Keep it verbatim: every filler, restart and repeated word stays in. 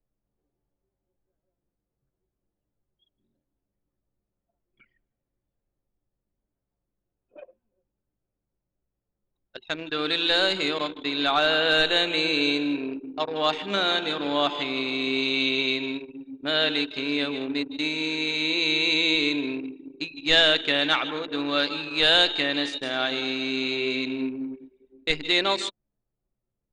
الحمد لله رب العالمين الرحمن الرحيم مالك يوم الدين إياك نعبد وإياك نستعين اهدنا